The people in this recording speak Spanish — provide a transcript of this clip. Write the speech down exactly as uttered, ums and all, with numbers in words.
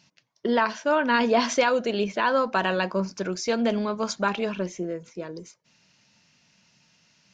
La zona ya se ha utilizado para la construcción de nuevos barrios residenciales.